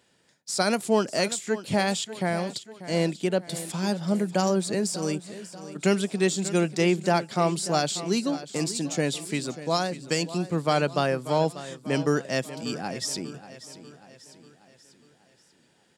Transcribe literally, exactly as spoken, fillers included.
Sign up for an extra cash account and get up to five hundred dollars instantly. For terms and conditions, go to dave.com slash legal. Instant transfer fees apply. Banking provided by Evolve, member F D I C.